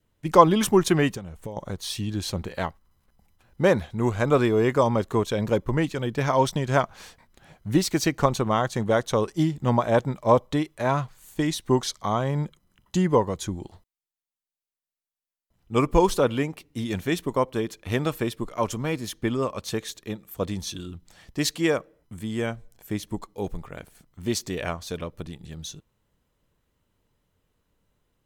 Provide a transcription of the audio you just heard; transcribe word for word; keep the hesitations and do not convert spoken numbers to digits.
Vi går en lille smule til medierne for at sige det, som det er. Men nu handler det jo ikke om at gå til angreb på medierne i det her afsnit her. Vi skal til content marketing-værktøjet i nummer atten, og det er Facebooks egen debugger-tool. Når du poster et link i en Facebook-update, henter Facebook automatisk billeder og tekst ind fra din side. Det sker via Facebook Open Graph, hvis det er sat op på din hjemmeside.